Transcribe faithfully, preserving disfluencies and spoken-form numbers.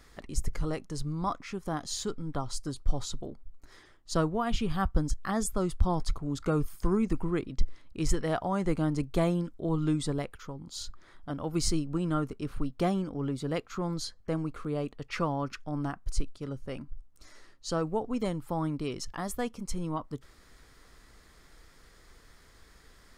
is to collect as much of that soot and dust as possible. So what actually happens as those particles go through the grid is that they're either going to gain or lose electrons. And obviously we know that if we gain or lose electrons, then we create a charge on that particular thing. So what we then find is, as they continue up the